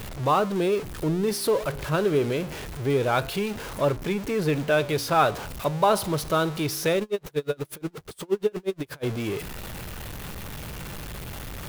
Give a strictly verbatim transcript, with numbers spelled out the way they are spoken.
बाद में उन्नीस सौ अट्ठानवे में वे राखी और प्रीति जिंटा के साथ अब्बास मस्तान की सैन्य थ्रिलर फिल्म सोल्जर में दिखाई दिए।